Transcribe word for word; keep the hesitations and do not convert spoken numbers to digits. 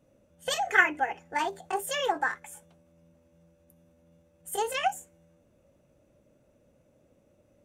Thin cardboard, like a cereal box. Scissors.